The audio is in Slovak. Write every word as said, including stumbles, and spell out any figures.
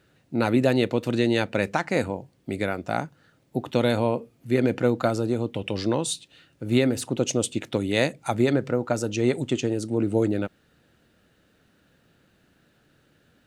na vydanie potvrdenia pre takého migranta, u ktorého vieme preukázať jeho totožnosť, vieme v skutočnosti, kto je a vieme preukázať, že je utečenec kvôli vojne.